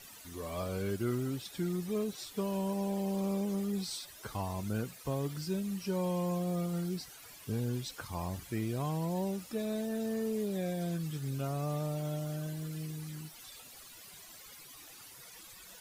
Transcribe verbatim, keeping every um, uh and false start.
Riders to the stars, comet bugs in jars. There's coffee all day and night.